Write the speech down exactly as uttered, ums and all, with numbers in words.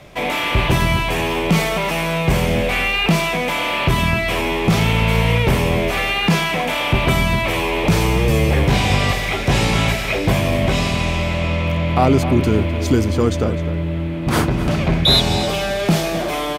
Alles Gute, Schleswig-Holstein.